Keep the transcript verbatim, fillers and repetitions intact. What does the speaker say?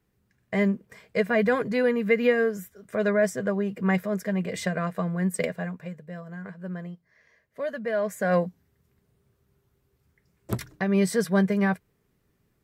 And if I don't do any videos for the rest of the week, my phone's going to get shut off on Wednesday if I don't pay the bill. And I don't have the money for the bill. So, I mean, it's just one thing after